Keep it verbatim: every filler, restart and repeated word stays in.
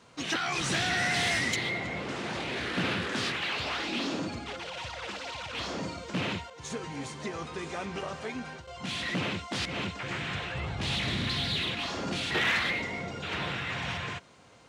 So you still think I'm bluffing?